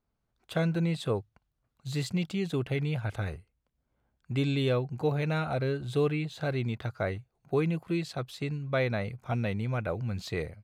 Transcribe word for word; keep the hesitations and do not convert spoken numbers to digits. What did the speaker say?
चांदनी चौक, जिस्निथि जौथाइनि हाथाइ, दिल्लीयाव गहेना आरो जरी साड़िनि थाखाय बयनिख्रुइ साबसिन बायनाय फान्नायनि मादाव मोनसे।